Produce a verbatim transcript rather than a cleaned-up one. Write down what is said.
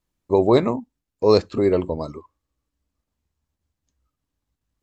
algo bueno o destruir algo malo?